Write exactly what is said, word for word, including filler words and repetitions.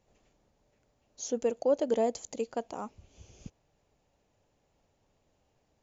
супер кот играет в три кота